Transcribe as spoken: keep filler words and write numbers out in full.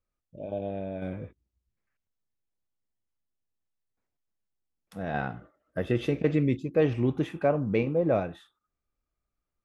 É, é. A gente tem que admitir que as lutas ficaram bem melhores.